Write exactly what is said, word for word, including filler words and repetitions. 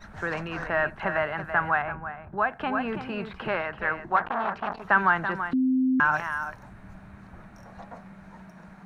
where they need to pivot in some way. What can you teach kids, or what can you teach someone just out?